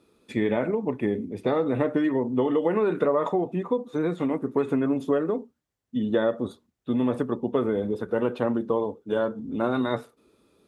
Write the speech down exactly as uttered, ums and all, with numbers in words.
considerarlo, porque está, ajá, te digo, lo, lo bueno del trabajo fijo, pues es eso, ¿no? Que puedes tener un sueldo y ya, pues, tú nomás te preocupas de, de sacar la chamba y todo, ya nada más.